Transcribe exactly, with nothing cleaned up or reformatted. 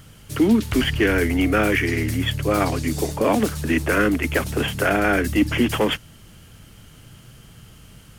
Tout, tout ce qui a une image et l'histoire du Concorde, des timbres, des cartes postales, des plis transportés.